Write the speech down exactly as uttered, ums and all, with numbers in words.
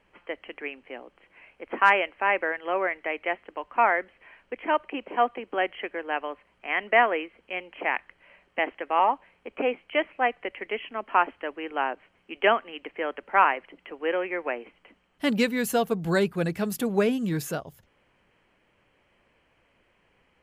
to Dreamfields. It's high in fiber and lower in digestible carbs, which help keep healthy blood sugar levels and bellies in check. Best of all, it tastes just like the traditional pasta we love. You don't need to feel deprived to whittle your waist. And give yourself a break when it comes to weighing yourself.